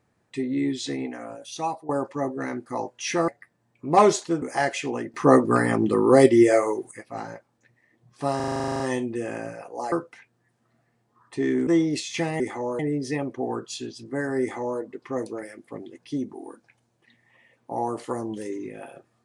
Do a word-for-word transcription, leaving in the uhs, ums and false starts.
to using a software program called Chirp. Most of them actually program the radio. If I find uh, like to these Chinese imports, it's very hard to program from the keyboard or from the uh,